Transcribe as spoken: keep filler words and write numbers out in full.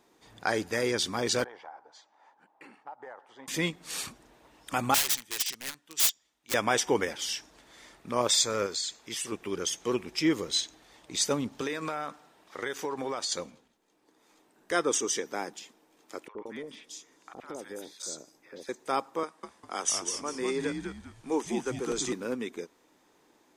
a ideias mais arejadas, abertos, enfim, a mais investimentos e a mais comércio. Nossas estruturas produtivas estão em plena reformulação. Cada sociedade, atualmente, atravessa essa etapa à sua maneira, movida pelas dinâmicas